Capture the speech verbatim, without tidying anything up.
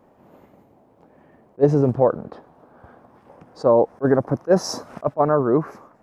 This is important. So we're going to put this up on our roof.